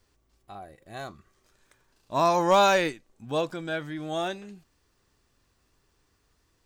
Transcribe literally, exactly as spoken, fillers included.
I am. All right. Welcome, everyone.